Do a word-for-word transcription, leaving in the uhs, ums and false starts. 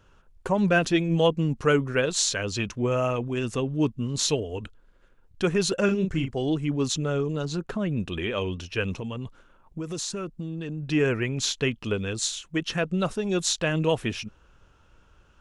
combating modern progress, as it were, with a wooden sword. To his own people he was known as a kindly old gentleman, with a certain endearing stateliness which had nothing of standoffish.